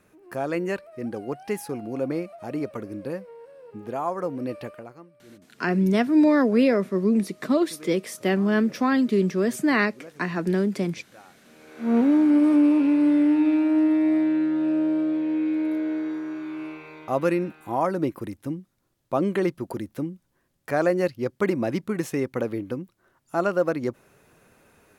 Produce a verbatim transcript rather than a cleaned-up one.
கலைஞர் என்ற ஒற்றை சொல் மூலமே அறியப்படுகின்ற Dravida Munnetra Kazhagam. I'm never more aware of a room's acoustics than when I'm trying to enjoy a snack I have no intention. அவரின் ஆளுமை குறித்தும் பங்களிப்பு குறித்தும் கலைஞர் எப்படி மதிப்பீடு செய்யப்பட வேண்டும் அல்லது அவர் எப்